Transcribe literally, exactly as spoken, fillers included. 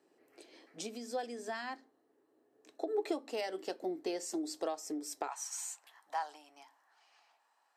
de visualizar como que eu quero que aconteçam os próximos passos da Lênia.